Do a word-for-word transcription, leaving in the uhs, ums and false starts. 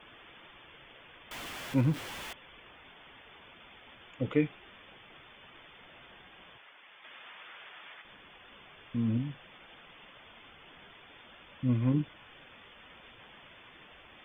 Mhm. Okay. Mhm. Mhm.